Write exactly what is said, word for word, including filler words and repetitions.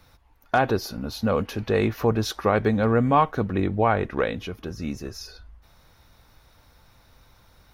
Addison is known today for describing a remarkably wide range of diseases.